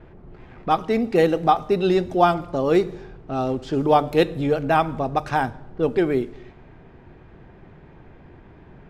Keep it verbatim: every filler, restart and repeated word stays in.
Bản tin kể là bản tin liên quan tới uh, sự đoàn kết giữa Nam và Bắc Hàn. Thưa quý vị,